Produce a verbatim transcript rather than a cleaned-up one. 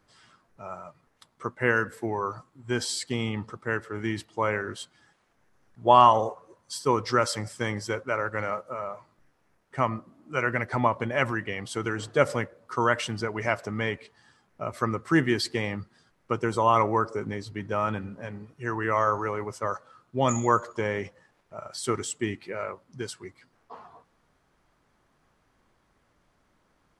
uh, prepared for this scheme, prepared for these players, while still addressing things that, that are going to uh, come that are going to come up in every game. So there's definitely corrections that we have to make uh, from the previous game, but there's a lot of work that needs to be done. And, and here we are really with our one work day, uh, so to speak, uh, this week.